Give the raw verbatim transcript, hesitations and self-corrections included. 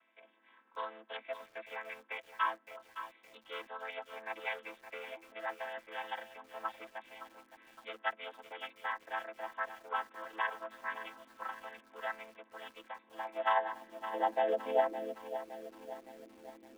Acontece especialmente alto y que todo ello frenaría el despegue de la alta velocidad en la región por más estación. Y el Partido Socialista, tras retrasar cuatro largos años por razones puramente políticas la llegada de la alta velocidad.